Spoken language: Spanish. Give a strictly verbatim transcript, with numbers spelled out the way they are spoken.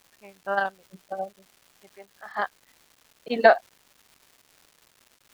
en toda mi en toda mi mi piel. Ajá. Y lo